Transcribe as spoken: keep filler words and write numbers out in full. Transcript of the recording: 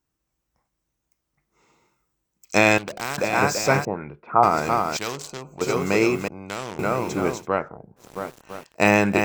And at the second time Joseph was made known to his brethren, and